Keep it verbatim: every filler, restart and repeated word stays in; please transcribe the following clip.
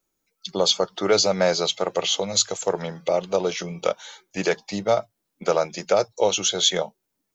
Les factures emeses per persones que formin part de la junta directiva de l'entitat o associació.